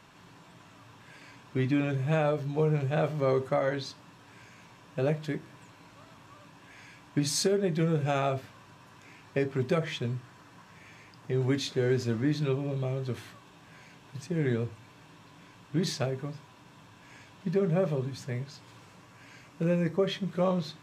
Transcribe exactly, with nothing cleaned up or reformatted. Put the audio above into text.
We do not have more than half of our cars electric. We certainly do not have a production in which there is a reasonable amount of material recycled. We don't have all these things. And then the question comes,